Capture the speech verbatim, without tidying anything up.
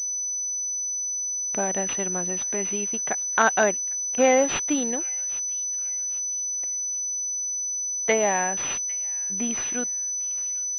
Para ser más específica, a, a ver, ¿qué destino te has disfrutado